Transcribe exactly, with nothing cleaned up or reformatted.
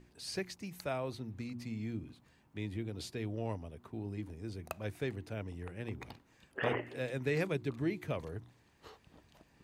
sixty thousand B T Us means you're going to stay warm on a cool evening. This is a, my favorite time of year anyway. But, uh, and they have a debris cover